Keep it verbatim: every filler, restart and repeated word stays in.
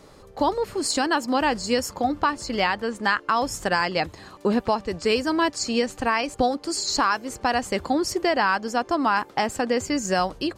Como funcionam as moradias compartilhadas na Austrália? O repórter Jason Matias traz pontos chaves para ser considerados a tomar essa decisão e